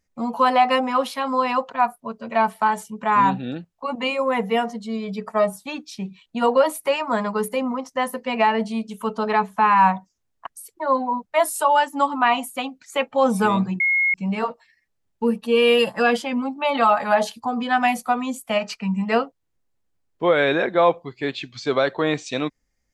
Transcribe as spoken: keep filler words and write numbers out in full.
Um colega meu chamou eu para fotografar, assim, para Uhum. cobrir um evento de, de CrossFit, e eu gostei, mano, eu gostei muito dessa pegada de, de fotografar, assim, o- pessoas normais sem ser posando, Sim. entendeu? Porque eu achei muito melhor, eu acho que combina mais com a minha estética, entendeu? Pô, é legal, porque, tipo, você vai conhecendo